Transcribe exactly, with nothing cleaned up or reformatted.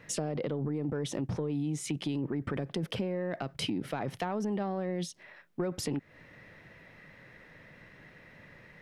Said it'll reimburse employees seeking reproductive care up to five thousand dollars. Ropes and